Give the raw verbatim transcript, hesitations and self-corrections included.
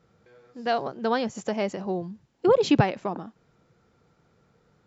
the the one your sister has at home eh where did she buy it from ah